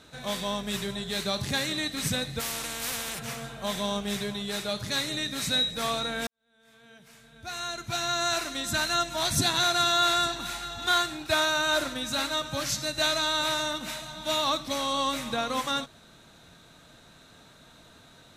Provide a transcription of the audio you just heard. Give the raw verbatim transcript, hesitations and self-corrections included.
آقا میدونی یه داد خیلی دوست داره، آقا میدونی یه داد خیلی دوست داره. بر بر میزنم واسه حرم، من در میزنم پشت درم، وا کن درو من